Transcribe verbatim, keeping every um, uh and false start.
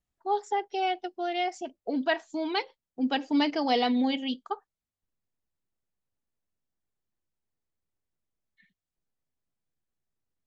Cosa que te podría decir, un perfume, un perfume que huela muy rico.